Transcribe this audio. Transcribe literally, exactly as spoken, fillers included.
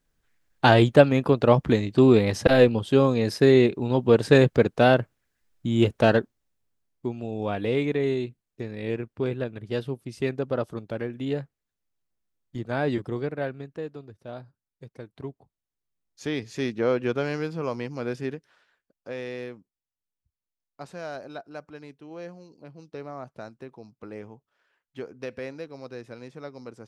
Ahí también encontramos plenitud en esa emoción, ese uno poderse despertar y estar como alegre, tener pues la energía suficiente para afrontar el día. Y nada, yo creo que realmente es donde está, está el truco. Sí, sí, yo, yo también pienso lo mismo, es decir, eh, o sea, la, la plenitud es un, es un tema bastante complejo. Yo, depende, como te decía al inicio de la conversación,